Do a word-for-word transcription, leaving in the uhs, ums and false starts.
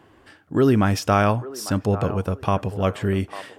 Really my style, simple but with a pop of luxury.